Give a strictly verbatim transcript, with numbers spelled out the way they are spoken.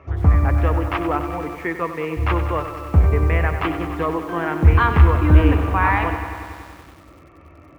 I double two, I hold the trigger, main focus. The man I'm thinking double gun, I make sure. I'm feeling the vibe.